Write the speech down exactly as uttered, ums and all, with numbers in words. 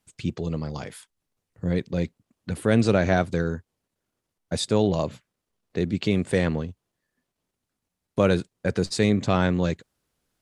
people into my life, right? Like the friends that I have there, I still love. They became family. But as, at the same time, like